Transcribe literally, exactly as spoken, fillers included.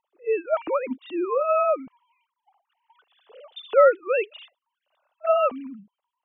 is I'm going to um start like um